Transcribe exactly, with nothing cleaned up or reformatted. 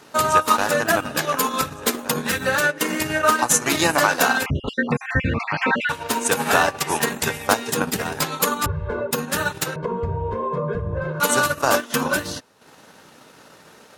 زفات المملكة حصريا على زفاتكم زفات المملكة. زفاتكم